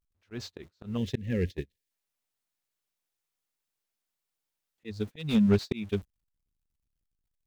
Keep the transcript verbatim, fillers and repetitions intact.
characteristics are not inherited. His opinion received a